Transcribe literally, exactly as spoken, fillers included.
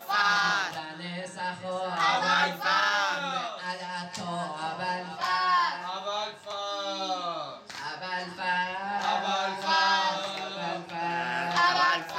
فا تنسخ أول فا على تو أول فا أول فا أول فا أول فا